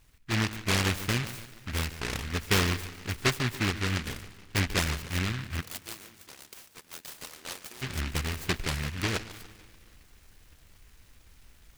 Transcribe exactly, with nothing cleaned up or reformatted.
In its broadest sense, therefore, the phrase efficiency of labor implies aim and better supply of goods.